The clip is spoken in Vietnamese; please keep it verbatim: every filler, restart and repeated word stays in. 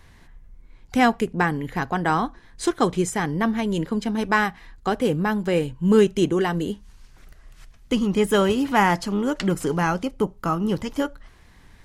Theo kịch bản khả quan đó, xuất khẩu thủy sản năm hai nghìn không trăm hai mươi ba có thể mang về mười tỷ đô la Mỹ. Tình hình thế giới và trong nước được dự báo tiếp tục có nhiều thách thức.